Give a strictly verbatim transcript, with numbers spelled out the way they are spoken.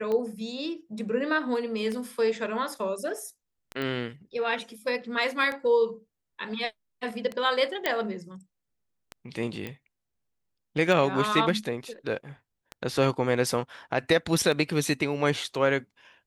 pra ouvir, de Bruno e Marrone mesmo, foi Chorão as Rosas. Hum. Eu acho que foi a que mais marcou a minha vida pela letra dela mesmo. Entendi. Legal, gostei Ah, bastante da, da sua recomendação. Até por saber que você tem uma história